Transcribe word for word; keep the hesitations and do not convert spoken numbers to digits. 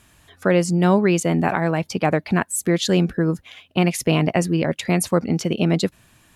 For it is no reason that our life together cannot spiritually improve and expand as we are transformed into the image of